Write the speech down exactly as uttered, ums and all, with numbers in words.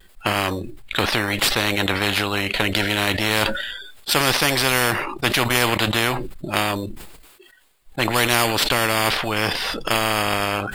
um, go through each thing individually, kind of give you an idea. Some of the things that are that you'll be able to do. Um, I think right now we'll start off with uh,